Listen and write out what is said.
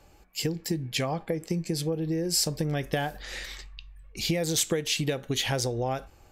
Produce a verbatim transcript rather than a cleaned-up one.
Kilted Jock, I think is what it is, something like that. He has a spreadsheet up which has a lot